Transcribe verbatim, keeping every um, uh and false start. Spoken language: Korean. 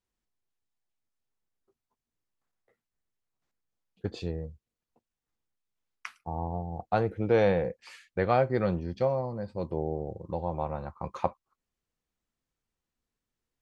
그치. 아, 아니, 근데 내가 알기론 유전에서도 너가 말한 약간 갑,